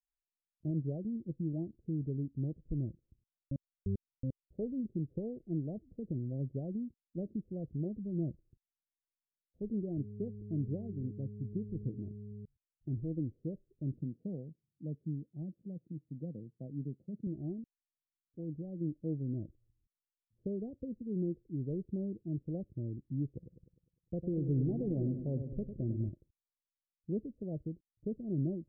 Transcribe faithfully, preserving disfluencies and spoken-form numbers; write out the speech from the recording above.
and dragging if you want to delete multiple notes. Holding Control and left-clicking while dragging lets you select multiple notes. Holding down Shift and dragging lets you duplicate notes. And holding Shift and Control lets you add selections together by either clicking on or dragging over notes. So that basically makes Erase Mode and Select Mode useful. But there is another one called Pick from Note. With it selected, click on a note